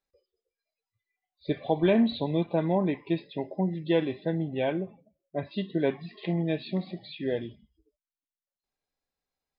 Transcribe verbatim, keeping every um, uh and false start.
Ces problèmes sont notamment les questions conjugales et familiales, ainsi que la discrimination sexuelle.